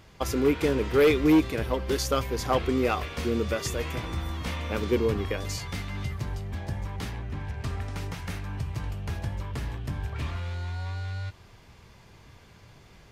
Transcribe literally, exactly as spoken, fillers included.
Awesome weekend, a great week, and I hope this stuff is helping you out, doing the best I can. Have a good one, you guys.